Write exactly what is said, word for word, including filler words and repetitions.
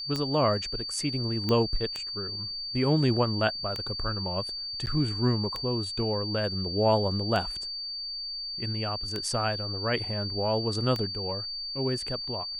It was a large but exceedingly low-pitched room, the only one let by the Kapernaumovs, to whose room a closed door led in the wall on the left. In the opposite side on the right-hand wall was another door, always kept locked.